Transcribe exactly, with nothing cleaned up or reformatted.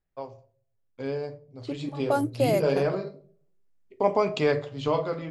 Não, é, na Tipo uma frigideira. Vira panqueca. ela e uma panqueca. Joga ali